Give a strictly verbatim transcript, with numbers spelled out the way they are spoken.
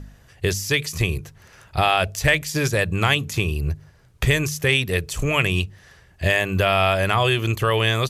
is sixteenth. Uh, Texas at nineteen, Penn State at twenty, and uh, and I'll even throw in, let's